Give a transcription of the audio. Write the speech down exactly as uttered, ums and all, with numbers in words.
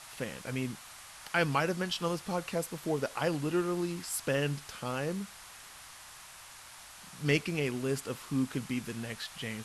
fan. I mean, I might have mentioned on this podcast before that I literally spend time making a list of who could be the next James